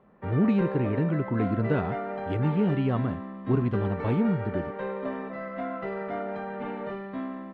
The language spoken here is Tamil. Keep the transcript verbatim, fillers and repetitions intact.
மூடி இருக்கிற இடங்களுக்குள்ள இருந்தா என்னையே அறியாம ஒரு விதமான பயம் வந்துடுது.